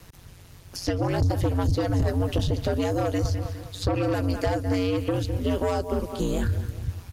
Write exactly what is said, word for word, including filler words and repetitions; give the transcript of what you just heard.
Según las afirmaciones de muchos historiadores, solo la mitad de ellos llegó a Turquía.